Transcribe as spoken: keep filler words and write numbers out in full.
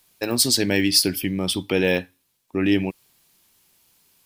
E non so se hai mai visto il film su Pelé, quello lì è molto